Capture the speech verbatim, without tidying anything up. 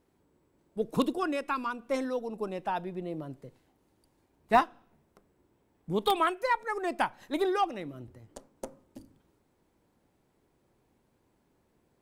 वो खुद को नेता मानते हैं, लोग उनको नेता अभी भी नहीं मानते। क्या? वो तो मानते हैं अपने को नेता, लेकिन लोग नहीं मानते।